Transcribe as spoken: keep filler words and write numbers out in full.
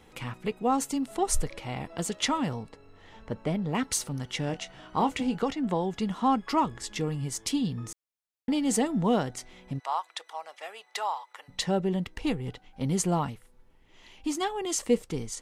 Catholic whilst in foster care as a child, but then lapsed from the church after he got involved in hard drugs during his teens, and in his own words, embarked upon a very dark and turbulent period in his life. He's now in his fifties